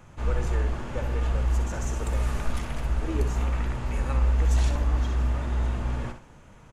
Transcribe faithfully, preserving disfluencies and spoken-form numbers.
What is your definition of success as a band? What do you see?